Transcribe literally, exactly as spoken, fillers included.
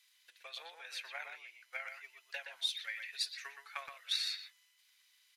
It was always rallying where he would demonstrate his true colors.